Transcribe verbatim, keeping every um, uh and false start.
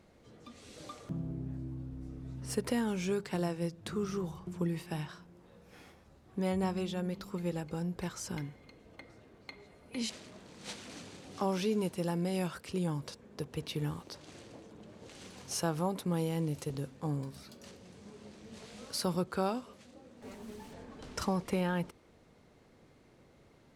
C'était un jeu qu'elle avait toujours voulu faire. Mais elle n'avait jamais trouvé la bonne personne. Je... Orgine était la meilleure cliente de Pétulante. Sa vente moyenne était de onze. Son record, trente et un.